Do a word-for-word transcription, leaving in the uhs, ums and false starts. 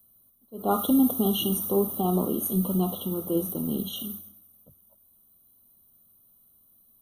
The document mentions both families in connection with this donation.